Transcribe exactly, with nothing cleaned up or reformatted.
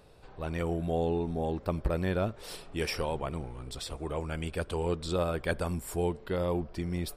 la neu molt, molt tempranera, i això bueno, ens assegura una mica a tots aquest enfoc optimista